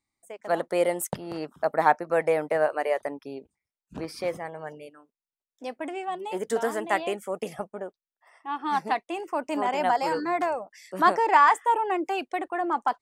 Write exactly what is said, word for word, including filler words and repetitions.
వాళ్ళ పేరెంట్స్ కి అప్పుడు హ్యాపీ బర్త్డే ఉంటే మరి అతనికి విష్ చేశాను మరి నేను. ఎప్పుడు ఇవన్నీ? ఇది టూ థౌసండ్ థర్టీన్ ఫోర్టీన్ అప్పుడు. థర్టీన్ ఫోర్టీన్ అరే భలే ఉన్నాడు. మాకు రాజ్ తరుణ్ అంటే ఇప్పటికి కూడా మా పక్క